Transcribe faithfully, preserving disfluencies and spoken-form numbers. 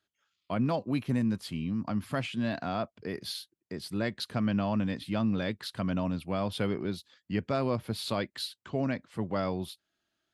I'm not weakening the team. I'm freshening it up. It's it's legs coming on and it's young legs coming on as well. So it was Yeboah for Sykes, Cornick for Wells,